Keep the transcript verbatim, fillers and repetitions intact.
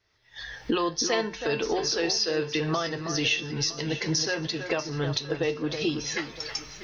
Lord Sandford also served in minor positions in the Conservative government of Edward Heath.